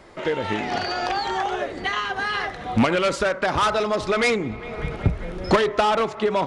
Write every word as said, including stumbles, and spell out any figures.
रहे। मजलिस इत्तेहाद अल मुस्लिमीन कोई तारुफ की